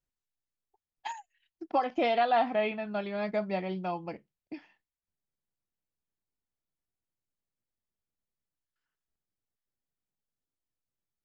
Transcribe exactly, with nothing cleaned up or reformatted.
Porque era la reina, no le iban a cambiar el nombre.